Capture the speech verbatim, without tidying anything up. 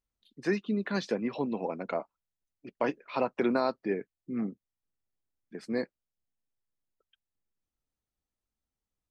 税金に関しては日本の方がなんか、いっぱい払ってるなーって、うん、ですね。